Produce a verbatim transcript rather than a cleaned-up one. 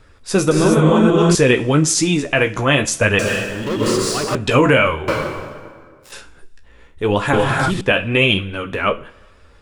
Says the moment one looks at it, one sees at a glance that it looks like a dodo. It will have to keep that name, no doubt.